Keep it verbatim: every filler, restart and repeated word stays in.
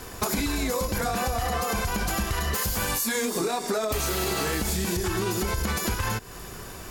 Rioja, sur la plage des îles.